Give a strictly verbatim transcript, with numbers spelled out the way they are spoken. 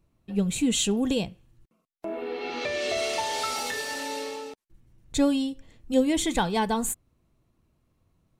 永续食物链。周一，纽约市长亚当斯